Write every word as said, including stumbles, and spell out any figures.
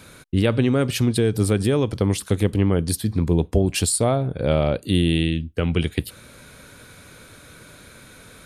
И я понимаю, почему тебя это задело, потому что, как я понимаю, действительно было полчаса, и там были какие-то